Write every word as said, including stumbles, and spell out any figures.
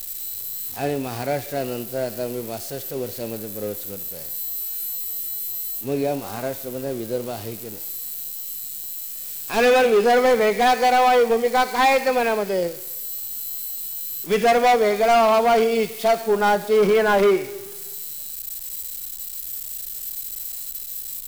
आणि महाराष्ट्रानंतर आता मी बासष्ट वर्षामध्ये प्रवेश करतो आहे. मग या महाराष्ट्रामध्ये विदर्भ आहे की नाही? आणि मग विदर्भ वेगळा करावा ही भूमिका काय येते मनामध्ये? विदर्भ वेगळा व्हावा ही इच्छा कुणाचीही नाही.